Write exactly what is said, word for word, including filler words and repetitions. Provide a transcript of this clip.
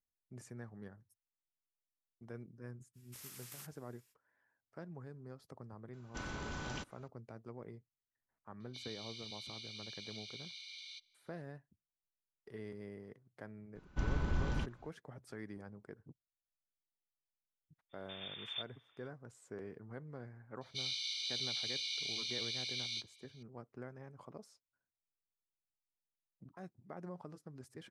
نسيناهم يعني. ده ده ده ده حاسب عليهم. فالمهم يا اسطى كنا عمالين نهزر وبتاع، فانا كنت قاعد اللي هو ايه، عمال زي اهزر مع صاحبي، عمال اكلمه وكده. ف إيه كان الواد الواد في الكشك واحد صعيدي يعني وكده. فمش عارف كده، بس المهم رحنا كلنا الحاجات، ورجع- ورجعت هنا على البلاي ستيشن وطلعنا يعني خلاص. بعد بعد ما خلصنا بلاي ستيشن